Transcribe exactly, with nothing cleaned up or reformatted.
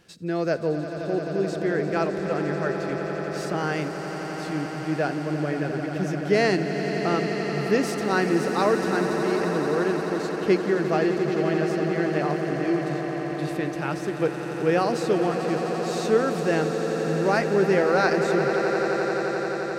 Know that the Holy Spirit and God will put it on your heart to sign, to do that in one way or another. Because again, um, this time is our time to be in the Word. And of course, Kate, you're invited to join us in here, and they often do, which is, which is fantastic. But we also want to serve them right where they are at. And so